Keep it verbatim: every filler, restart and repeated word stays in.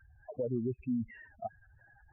whether whiskey